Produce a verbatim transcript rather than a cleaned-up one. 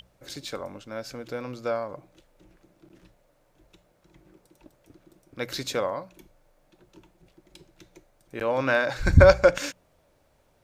Křičela, možná se mi to jenom zdálo. Nekřičela? Jo, ne.